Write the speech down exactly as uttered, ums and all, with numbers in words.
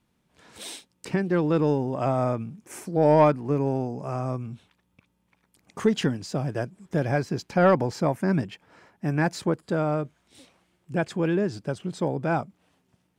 tender little um, flawed little um, creature inside that that has this terrible self-image, and that's what uh, that's what it is. That's what it's all about.